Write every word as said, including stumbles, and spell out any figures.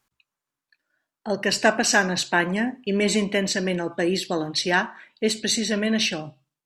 El que està passant a Espanya, i més intensament al País Valencià, és precisament això.